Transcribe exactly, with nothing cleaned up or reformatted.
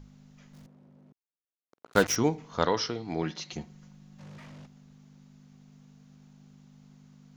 хочу хорошие мультики